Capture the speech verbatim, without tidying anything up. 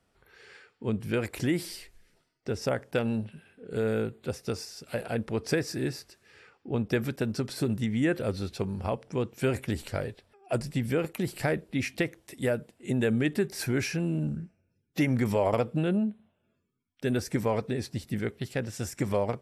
Und wirklich, das sagt dann, äh, dass das ein Prozess ist und der wird dann substantiviert, also zum Hauptwort Wirklichkeit. Also die Wirklichkeit, die steckt ja in der Mitte zwischen dem Gewordenen, denn das Gewordene ist nicht die Wirklichkeit, das ist das Gewordene,